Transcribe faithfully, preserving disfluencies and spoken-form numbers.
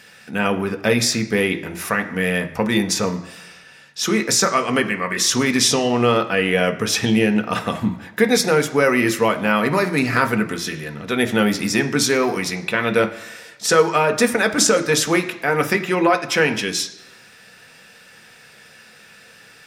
Now with A C B and Frank Mir, probably in some Sweet, maybe it might be a Swedish sauna, a uh, Brazilian. Um, goodness knows where he is right now. He might even be having a Brazilian. I don't even know. He's, he's in Brazil or he's in Canada. So, uh, different episode this week, and I think you'll like the changes.